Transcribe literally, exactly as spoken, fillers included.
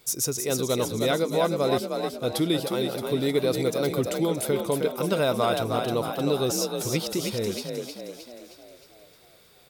Es ist jetzt eher sogar noch mehr geworden, weil ich natürlich ein, ein Kollege, der aus einem ganz anderen Kulturumfeld kommt, der andere Erwartungen hat und auch anderes für richtig hält.